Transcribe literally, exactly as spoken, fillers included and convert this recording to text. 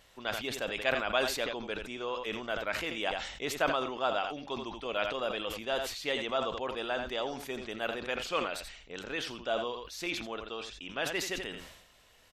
Una fiesta de carnaval se ha convertido en una tragedia. Esta madrugada, un conductor a toda velocidad se ha llevado por delante a un centenar de personas. El resultado, seis muertos y más de setenta.